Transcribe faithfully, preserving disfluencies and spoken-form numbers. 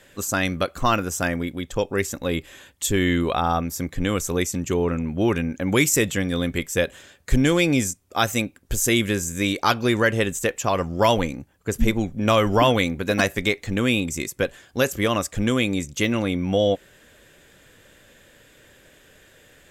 the same, but kind of the same. We we talked recently to um, some canoeists, Elise and Jordan Wood, and, and we said during the Olympics that canoeing is, I think, perceived as the ugly redheaded stepchild of rowing, because people know rowing, but then they forget canoeing exists. But let's be honest, canoeing is generally more...